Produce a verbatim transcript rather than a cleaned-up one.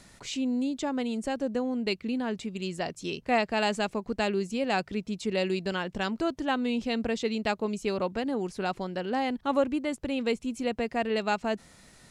și nici amenințată de un declin al civilizației. Kaja Kallas a făcut aluzie la criticile lui Donald Trump. Tot la München, președinta Comisiei Europene, Ursula von der Leyen, a vorbit despre investițiile pe care le va face